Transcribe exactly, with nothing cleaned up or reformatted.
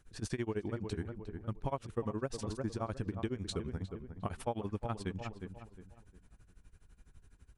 to see where it went to, and partly from a restless desire to be doing something, I followed the passage.